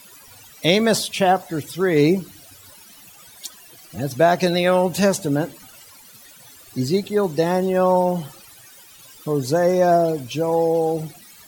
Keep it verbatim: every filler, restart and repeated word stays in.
Amos chapter three. That's back in the Old Testament. Ezekiel, Daniel, Hosea, Joel,